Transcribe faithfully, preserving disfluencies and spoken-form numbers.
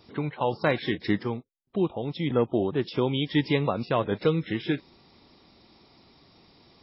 中超赛事之中，不同俱乐部的球迷之间玩笑的争执是